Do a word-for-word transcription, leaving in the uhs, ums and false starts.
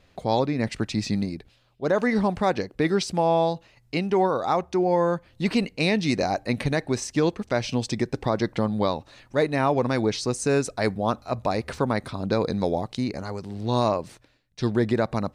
quality and expertise you need. Whatever your home project, big or small, indoor or outdoor, you can Angie that and connect with skilled professionals to get the project done well. Right now, one of my wish lists is I want a bike for my condo in Milwaukee, and I would love to rig it up on a